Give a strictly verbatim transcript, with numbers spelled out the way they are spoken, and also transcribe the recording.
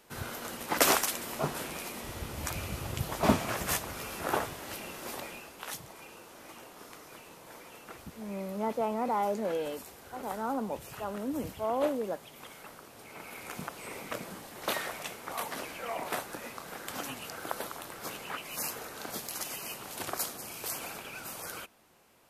Nha Trang ở đây thì có thể nói là một trong những thành phố du lịch